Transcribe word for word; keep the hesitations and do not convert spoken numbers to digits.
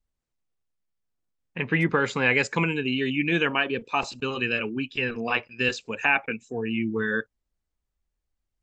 And for you personally, I guess coming into the year, you knew there might be a possibility that a weekend like this would happen for you where